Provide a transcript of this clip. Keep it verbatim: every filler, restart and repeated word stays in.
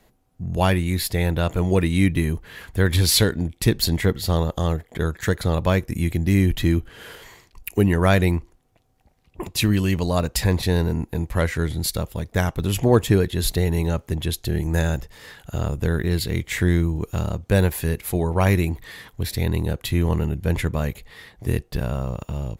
why do you stand up and what do you do? There are just certain tips and trips on, a, on or tricks on a bike that you can do to, when you're riding, to relieve a lot of tension and, and pressures and stuff like that. But there's more to it just standing up than just doing that. Uh, there is a true uh, benefit for riding with standing up too on an adventure bike that uh, uh,